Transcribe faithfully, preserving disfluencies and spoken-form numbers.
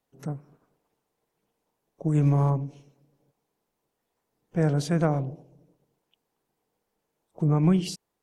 kui ma peale seda, kui ma mõistan,